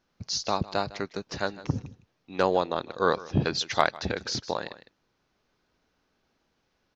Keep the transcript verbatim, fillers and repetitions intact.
It stopped after the tenth. No one on Earth has tried to explain.